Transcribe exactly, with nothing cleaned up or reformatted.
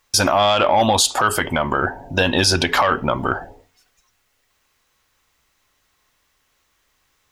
is an odd, almost perfect number, then is a Descartes number.